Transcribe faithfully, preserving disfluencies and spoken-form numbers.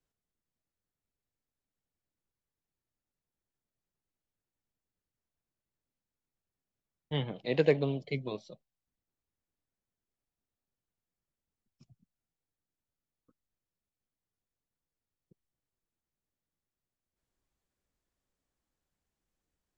হম হম, এটা তো একদম ঠিক বলছো।